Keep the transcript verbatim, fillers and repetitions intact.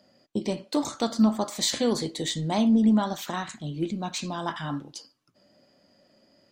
Ik denk toch dat er nog wat verschil zit tussen mijn minimale vraag en jullie maximale aanbod.